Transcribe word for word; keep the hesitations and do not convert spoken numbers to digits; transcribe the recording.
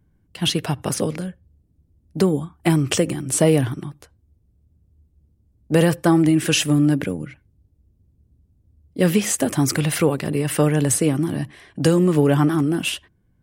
Kanske i pappas ålder. Då, äntligen, säger han något. Berätta om din försvunne bror. Jag visste att han skulle fråga det förr eller senare. Dum vore han annars.